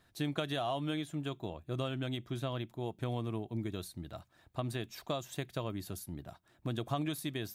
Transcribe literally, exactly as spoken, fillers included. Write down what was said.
지금까지 아홉 명이 숨졌고 여덟 명이 부상을 입고 병원으로 옮겨졌습니다. 밤새 추가 수색 작업이 있었습니다. 먼저 광주 씨비에스